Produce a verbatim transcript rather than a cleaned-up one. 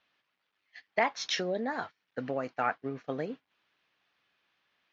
That's true enough, the boy thought ruefully.